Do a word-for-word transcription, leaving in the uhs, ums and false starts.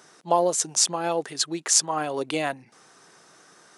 Mollison smiled his weak smile again.